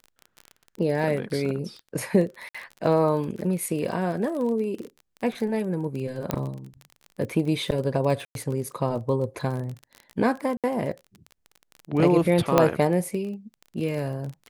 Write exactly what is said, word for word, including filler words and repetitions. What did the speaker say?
Yeah, I That makes agree. sense. Um, let me see. Uh, another movie, actually not even a movie, uh, um, a T V show that I watched recently is called Wheel of Time. Not that bad. Like Wheel if of you're into like Time. fantasy, yeah.